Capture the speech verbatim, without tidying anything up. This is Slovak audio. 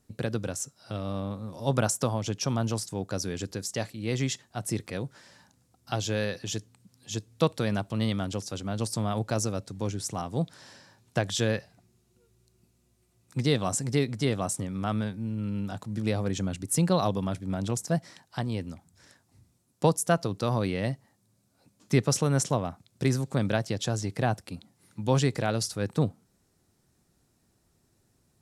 predobraz, uh, obraz toho, že čo manželstvo ukazuje, že to je vzťah Ježiš a cirkev a že, že, že toto je naplnenie manželstva, že manželstvo má ukazovať tú Božiu slávu. Takže kde je vlastne, kde, kde je vlastne máme, m, ako Biblia hovorí, že máš byť single alebo máš byť v manželstve? Ani jedno. Podstatou toho je tie posledné slova. Prizvukujem, bratia, čas je krátky. Božie kráľovstvo je tu.